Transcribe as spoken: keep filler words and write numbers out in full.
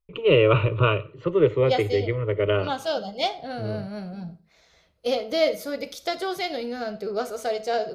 的には、まあ、外で育ってきた生き物だから。まあそうだね。うんうんうんうん。え、で、それで北朝鮮の犬なんて噂されちゃう